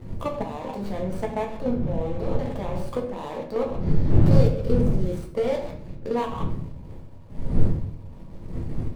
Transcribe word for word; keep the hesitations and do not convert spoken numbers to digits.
scoperto, cioè mi si è aperto un mondo perché ho scoperto che esiste la